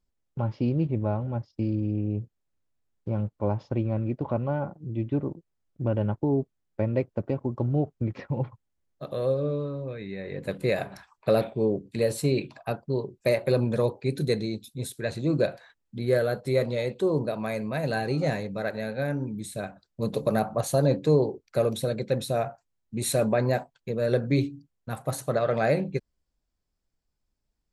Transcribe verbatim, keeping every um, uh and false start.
Masih ini sih Bang, masih yang kelas ringan gitu karena jujur badan aku pendek tapi aku gemuk gitu. Oh iya ya, tapi ya kalau aku lihat sih, aku kayak film The Rocky itu jadi inspirasi juga. Dia latihannya itu nggak main-main larinya, ibaratnya kan bisa untuk pernapasan itu. Kalau misalnya kita bisa bisa banyak ibarat lebih nafas pada orang lain,